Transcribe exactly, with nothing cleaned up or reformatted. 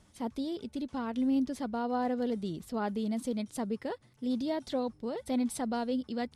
සතියේ ඉතිරි පාර්ලිමේන්තු සභාවාරවලදී ස්වාධීන සෙනෙට් සභික ලීඩියා ත්‍රෝප්ව සෙනෙට් සභාවෙන් ඉවත්